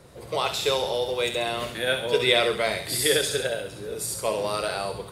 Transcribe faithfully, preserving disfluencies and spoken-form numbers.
Watch Hill all the way down yeah, well, to the Outer Banks. Yes, it has. Yes. This has caught a lot of albacore.